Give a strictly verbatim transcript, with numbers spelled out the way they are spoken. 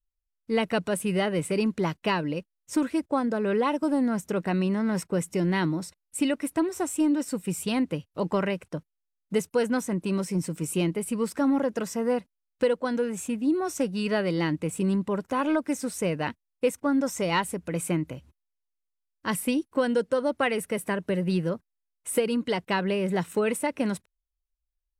La capacidad de ser implacable surge cuando a lo largo de nuestro camino nos cuestionamos si lo que estamos haciendo es suficiente o correcto. Después nos sentimos insuficientes y buscamos retroceder, pero cuando decidimos seguir adelante sin importar lo que suceda, es cuando se hace presente. Así, cuando todo parezca estar perdido, ser implacable es la fuerza que nos